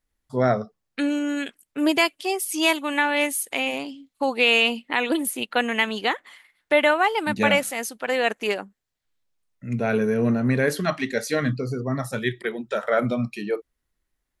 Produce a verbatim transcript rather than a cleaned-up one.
jugado. Mm, mira que sí, alguna vez eh, jugué algo así con una amiga, pero vale, me Ya, parece súper divertido. dale de una. Mira, es una aplicación, entonces van a salir preguntas random que yo